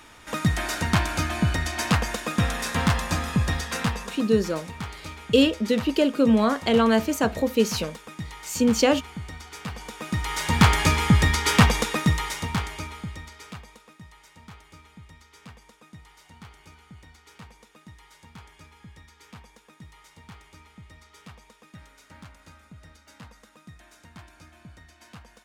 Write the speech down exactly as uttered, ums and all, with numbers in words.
Depuis deux ans. Et depuis quelques mois, elle en a fait sa profession. Cynthia...